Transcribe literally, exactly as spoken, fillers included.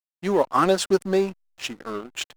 You are honest with me?" she urged.